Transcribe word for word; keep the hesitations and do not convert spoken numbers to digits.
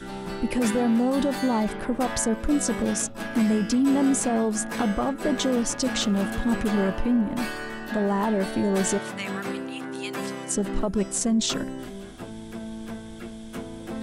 because their mode of life corrupts their principles and they deem themselves above the jurisdiction of popular opinion. The latter feel as if they were beneath the influence of public censure